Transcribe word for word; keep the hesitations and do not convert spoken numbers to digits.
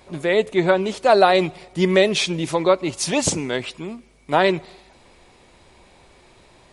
Welt gehören nicht allein die Menschen, die von Gott nichts wissen möchten. Nein,